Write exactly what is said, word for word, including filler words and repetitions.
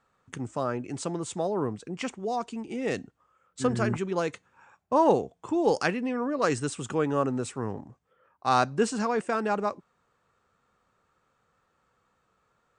can find in some of the smaller rooms. And just walking in, sometimes mm-hmm. you'll be like, oh, cool. I didn't even realize this was going on in this room. Uh, this is how I found out about